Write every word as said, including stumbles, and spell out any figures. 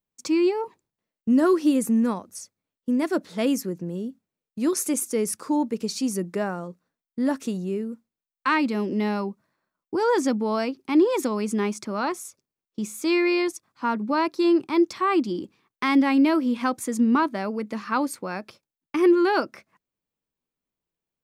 to you? No, he is not. He never plays with me. Your sister is cool because she's a girl. Lucky you. I don't know. Will is a boy, and he is always nice to us. He's serious, hard-working, and tidy, and I know he helps his mother with the housework. And look!